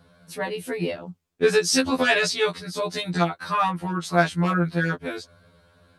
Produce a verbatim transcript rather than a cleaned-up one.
It's ready for you. Visit simplified S E O consulting dot com forward slash modern therapist.